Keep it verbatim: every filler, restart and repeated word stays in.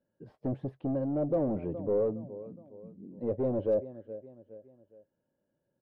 z tym wszystkim nadążyć, bo ja wiem, że